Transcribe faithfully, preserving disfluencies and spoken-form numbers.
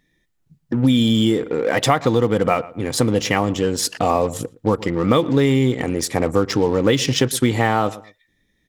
we, I talked a little bit about, you know, some of the challenges of working remotely and these kind of virtual relationships we have.